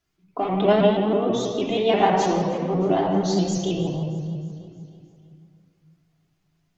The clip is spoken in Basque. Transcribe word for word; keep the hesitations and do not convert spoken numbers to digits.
Kontuari buruz ideia batzuk bururatu zaizkigu.